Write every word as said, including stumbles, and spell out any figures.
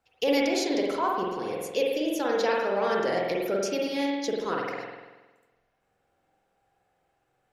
In addition to coffee plants, it feeds on jacaranda and Photinia japonica.